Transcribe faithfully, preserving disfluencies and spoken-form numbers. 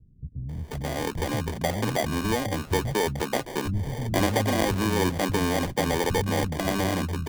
And I recognize you as something you want to spend a little bit more time on and to